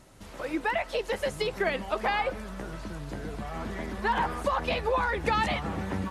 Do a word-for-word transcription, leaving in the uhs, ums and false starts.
Well, you better keep this a secret, okay? Not a fucking word, got it?